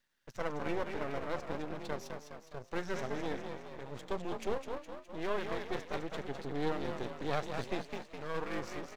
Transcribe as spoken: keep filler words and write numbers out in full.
estar aburrido, pero la verdad es que dio muchas sorpresas, a mí me, me gustó mucho, y obviamente esta lucha que tuvieron entre Piastri, Norris